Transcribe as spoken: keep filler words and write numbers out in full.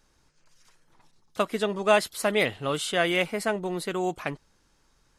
터키 정부가 십삼 일 러시아의 해상 봉쇄로 반